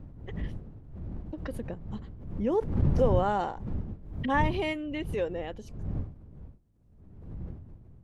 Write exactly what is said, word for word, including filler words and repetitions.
そっかそっか。あ、ヨットは大変ですよね。私